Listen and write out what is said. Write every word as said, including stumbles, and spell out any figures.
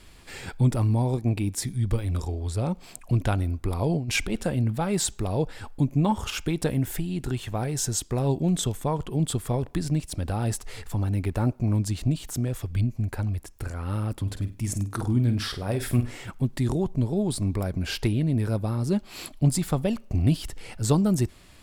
Und am Morgen geht sie über in Rosa und dann in Blau und später in Weißblau und noch später in fedrig-weißes Blau und so fort und so fort, bis nichts mehr da ist von meinen Gedanken und sich nichts mehr verbinden kann mit Draht und mit diesen grünen Schleifen und die roten Rosen bleiben stehen in ihrer Vase und sie verwelken nicht, sondern sie